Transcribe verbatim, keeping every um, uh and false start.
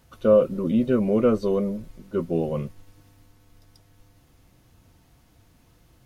Doktor Luide Modersohn, geboren.